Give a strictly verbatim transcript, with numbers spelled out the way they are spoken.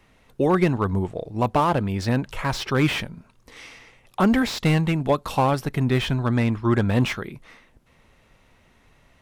organ removal, lobotomies, and castration. Understanding what caused the condition remained rudimentary.